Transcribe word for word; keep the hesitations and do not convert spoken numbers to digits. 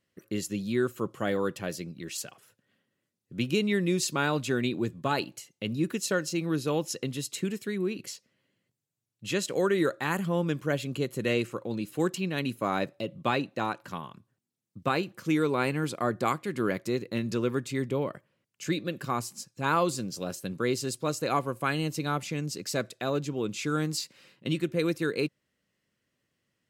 is the year for prioritizing yourself. Begin your new smile journey with Byte, and you could start seeing results in just two to three weeks. Just order your at-home impression kit today for only fourteen ninety-five at byte dot com. Byte clear aligners are doctor-directed and delivered to your door. Treatment costs thousands less than braces, plus they offer financing options, accept eligible insurance, and you could pay with your H-